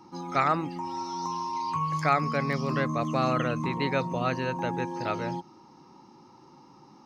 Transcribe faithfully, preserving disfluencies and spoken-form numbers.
काम काम करने बोल रहे पापा, और दीदी का बहुत ज़्यादा तबीयत खराब है।